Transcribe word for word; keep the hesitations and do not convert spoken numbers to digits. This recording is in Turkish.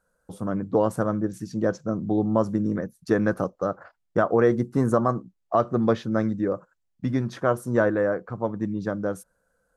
olsun, hani doğa seven birisi için gerçekten bulunmaz bir nimet. Cennet hatta. Ya oraya gittiğin zaman aklın başından gidiyor. Bir gün çıkarsın yaylaya, kafamı dinleyeceğim dersin.